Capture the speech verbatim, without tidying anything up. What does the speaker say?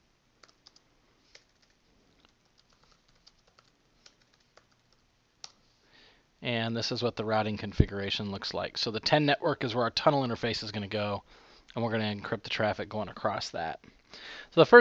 And this is what the routing configuration looks like. So the ten network is where our tunnel interface is going to go, and we're going to encrypt the traffic going across that. So the first